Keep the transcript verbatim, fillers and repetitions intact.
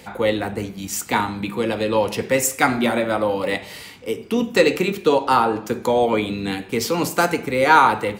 quella degli scambi, quella veloce, per scambiare valore. E tutte le crypto altcoin che sono state create